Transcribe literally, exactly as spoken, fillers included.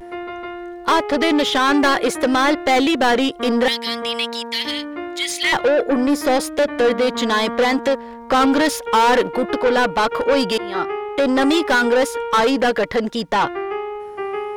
हत्थ दे निशान दा इस्तेमाल पहली बारी इंदिरा गांधी ने कीता है जिसलै ओह उन्नीस सौ सतहत्तर दे चुनाएं परैंत कांग्रेस आर गुट कोला बक्ख होई गेइयां ते नमीं कांग्रेस आई दा गठन कीता।